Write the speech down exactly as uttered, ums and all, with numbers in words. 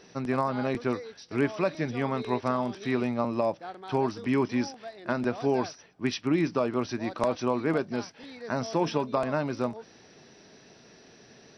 denominator, reflecting human profound feeling and love towards beauties and the force which breeds diversity, cultural vividness, and social dynamism